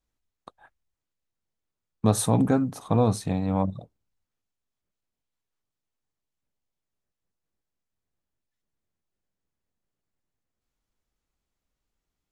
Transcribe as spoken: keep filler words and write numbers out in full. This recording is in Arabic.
بس هو بجد خلاص يعني هو.